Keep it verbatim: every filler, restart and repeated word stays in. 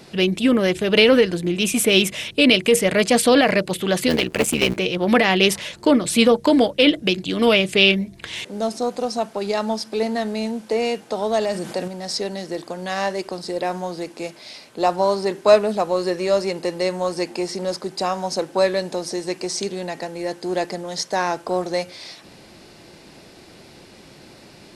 el veintiuno de febrero del dos mil dieciséis, en el que se rechazó la repostulación del presidente Evo Morales, conocido como el veintiuno efe. Nosotros apoyamos plenamente todas las determinaciones del CONADE, consideramos de que la voz del pueblo es la voz de Dios y entendemos de que si no escuchamos al pueblo, entonces de qué sirve una candidatura que no está acorde